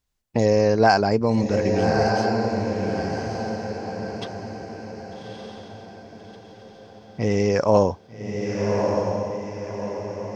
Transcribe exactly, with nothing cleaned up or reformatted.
آه لا، لعيبة ومدربين. اه. آه.